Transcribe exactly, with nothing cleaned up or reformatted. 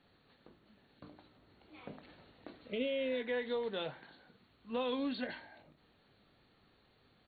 And I gotta go to Lowe's.